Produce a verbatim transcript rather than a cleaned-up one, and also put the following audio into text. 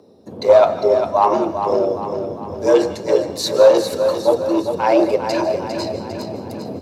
Der Ovambo wird in zwölf Gruppen eingeteilt.